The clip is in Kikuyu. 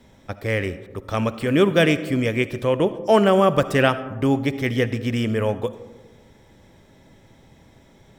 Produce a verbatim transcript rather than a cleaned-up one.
Akeri ndukamakio ni urugari kiumia giki tondu ona wambatira ndungikeria digiri mirongo